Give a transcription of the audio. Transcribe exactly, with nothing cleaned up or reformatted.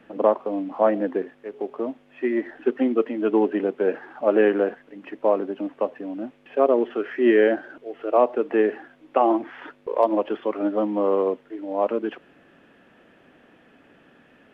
îmbracă în haine de epocă și se plimbă timp de două zile pe aleele principale, deci în stațiune. Seara o să fie o serată de dans. Anul acesta organizăm uh, prima oară, deci